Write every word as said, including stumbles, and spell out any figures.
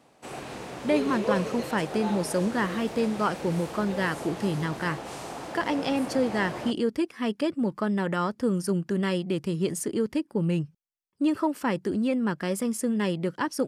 Đây hoàn toàn không phải tên một giống gà hay tên gọi của một con gà cụ thể nào cả. Các anh em chơi gà khi yêu thích hay kết một con nào đó thường dùng từ này để thể hiện sự yêu thích của mình. Nhưng không phải tự nhiên mà cái danh xưng này được áp dụng